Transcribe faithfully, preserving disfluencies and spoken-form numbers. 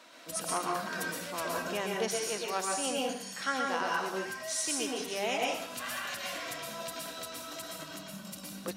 Again, this is Racine Kanga with Cimetière.